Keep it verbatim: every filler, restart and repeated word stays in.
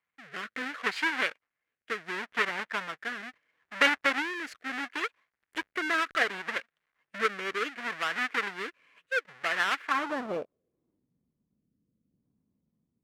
واقعی خوشی ہے کہ یہ کرائے کا مکان بہترین اسکولوں کے اتنا قریب ہے۔ یہ میرے گھر والوں کے لیے ایک بڑا فائدہ ہے۔